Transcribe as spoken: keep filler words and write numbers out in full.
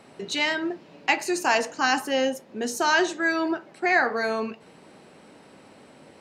the gym, exercise classes, massage room, prayer room,